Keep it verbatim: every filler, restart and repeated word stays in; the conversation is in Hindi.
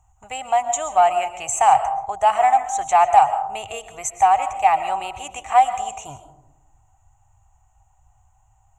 वे मंजू वारियर के साथ उदाहरणम सुजाता में एक विस्तारित कैमियो में भी दिखाई दी थीं।